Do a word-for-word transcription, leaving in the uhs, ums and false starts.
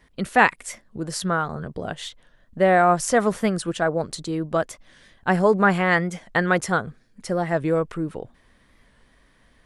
In fact, with a smile and a blush, there are several things which I want to do, but I hold my hand and my tongue till I have your approval.